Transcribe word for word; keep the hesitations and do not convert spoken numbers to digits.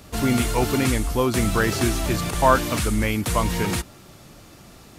between the opening and closing braces is part of the main function.